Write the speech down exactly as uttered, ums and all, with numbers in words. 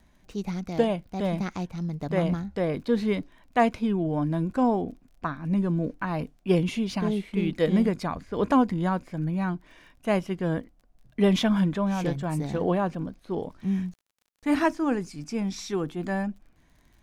替他的，对，代替他爱他们的妈妈，对，对，就是代替我能够把那个母爱延续下去的那个角色，对对对，我到底要怎么样在这个人生很重要的转折我要怎么做？嗯，所以他做了几件事，我觉得